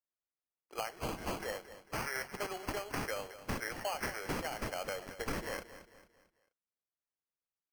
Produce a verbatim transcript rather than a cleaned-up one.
蓝石县是黑龙江省绥化市下辖的一个县。